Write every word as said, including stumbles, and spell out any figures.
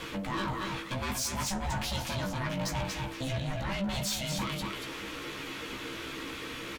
Now, and that's, that's a real key thing of learning is that your, your brain needs feedback.